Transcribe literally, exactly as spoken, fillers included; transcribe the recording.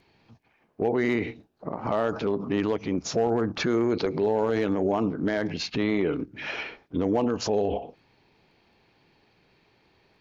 what we are to be looking forward to, the glory and the wonder, majesty and, and the wonderful